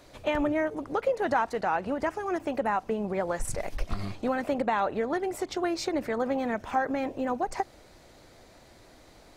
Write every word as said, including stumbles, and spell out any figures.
And when you're looking to adopt a dog, you would definitely want to think about being realistic. Mm-hmm. You want to think about your living situation. If you're living in an apartment, you know, what type